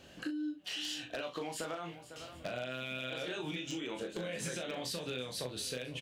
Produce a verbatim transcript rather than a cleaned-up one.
Alors comment ça va? euh... Parce que là vous venez de jouer en fait. Ouais, c'est ça, alors on sort de, on sort de scène.